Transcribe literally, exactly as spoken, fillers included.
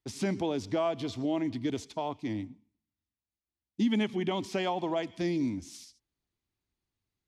as simple as God just wanting to get us talking. Even if we don't say all the right things,